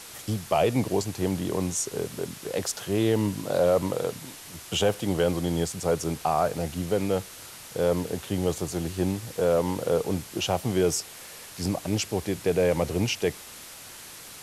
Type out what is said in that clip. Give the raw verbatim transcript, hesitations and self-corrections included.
Die beiden großen Themen, die uns äh, extrem ähm, beschäftigen werden so in der nächsten Zeit, sind A, Energiewende. Ähm, kriegen wir es tatsächlich hin ähm, äh, und schaffen wir es, diesem Anspruch, der, der da ja mal drin steckt,